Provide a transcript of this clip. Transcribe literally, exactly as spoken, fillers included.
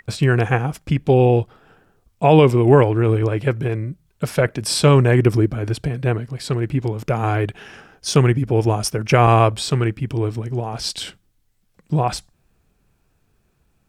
last year and a half, people all over the world really like have been affected so negatively by this pandemic. Like so many people have died, so many people have lost their jobs, so many people have like lost, lost